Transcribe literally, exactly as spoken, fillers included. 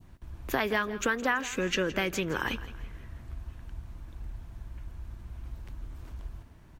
再将专家学者带进来。